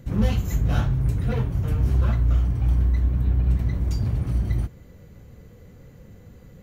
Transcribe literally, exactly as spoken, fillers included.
Nästa kroppsstratta.